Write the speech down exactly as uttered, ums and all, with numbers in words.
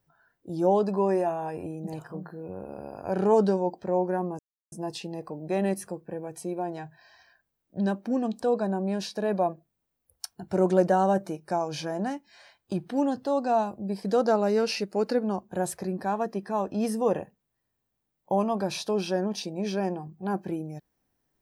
i odgoja i nekog da. rodovog programa, znači nekog genetskog prebacivanja. Na punom toga nam još treba progledavati kao žene i puno toga bih dodala još je potrebno raskrinkavati kao izvore onoga što ženu čini ženom. Na primjer,